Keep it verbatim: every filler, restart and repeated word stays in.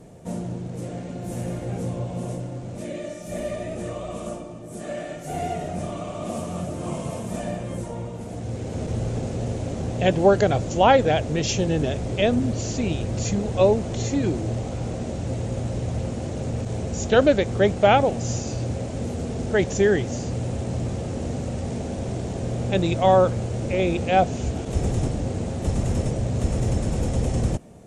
And we're going to fly that mission in an M C two oh two. Sturmovik, great battles. Great series. And the R A F